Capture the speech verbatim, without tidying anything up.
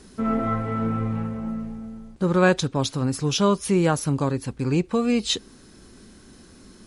Dobroveče, poštovani slušaoci, ja sam Gorica Pilipović.